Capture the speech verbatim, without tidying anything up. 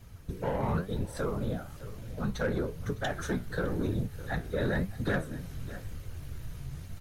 Born in Sarnia, Ontario to Patrick Kerwin and Ellen Gavin.